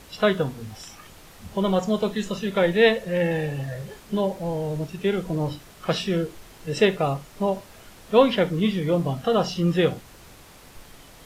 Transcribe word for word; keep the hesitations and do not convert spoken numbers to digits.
したいと思います。この松本キリスト集会で、えー、の、用いているこの歌集、聖歌のよんひゃくにじゅうよんばん、ただ信ぜよ。